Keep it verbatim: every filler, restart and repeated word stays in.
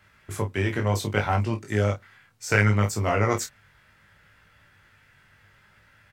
ÖVP, genauso behandelt er seine Nationalrats